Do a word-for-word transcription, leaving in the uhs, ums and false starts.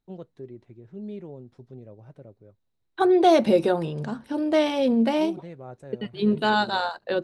그런 것들이 되게 흥미로운 부분이라고 하더라고요. 현대 배경인가? 현대인데 오, 네, 맞아요. 현대 배경이에요. 닌자가